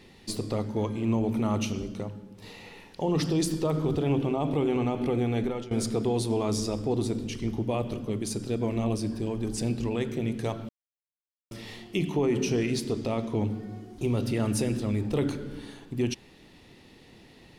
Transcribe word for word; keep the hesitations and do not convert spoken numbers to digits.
isto tako i novog načelnika. Ono što je isto tako trenutno napravljeno, napravljena je građevinska dozvola za poduzetnički inkubator koji bi se trebao nalaziti ovdje u centru Lekenika i koji će isto tako imati jedan centralni trg gdje će